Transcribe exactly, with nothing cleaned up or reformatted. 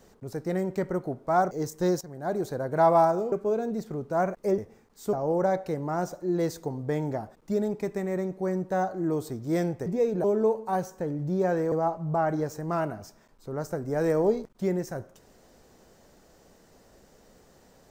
No se tienen que preocupar, este seminario será grabado, lo podrán disfrutar el la hora que más les convenga. Tienen que tener en cuenta lo siguiente: el día y la, solo hasta el día de hoy va varias semanas, solo hasta el día de hoy tienes